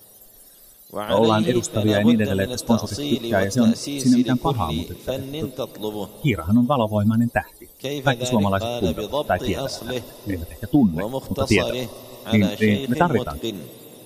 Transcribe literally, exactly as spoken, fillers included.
ollaan edustavia ja niin edelleen, että sponsorit tykkää, ja se on siinä mitään pahaa, mutta Kiirahan on valovoimainen tähti. Kaikki suomalaiset tuntevat tai tietävät, eivät ehkä tunne, mutta tietävät. Niin, niin me tarvitaan.